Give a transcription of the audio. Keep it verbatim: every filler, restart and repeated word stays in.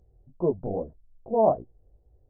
Good boy. Clyde.